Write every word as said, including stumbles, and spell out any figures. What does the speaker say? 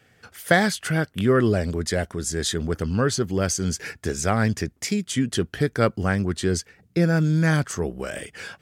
Fast-track your language acquisition with immersive lessons designed to teach you to pick up languages in a natural way.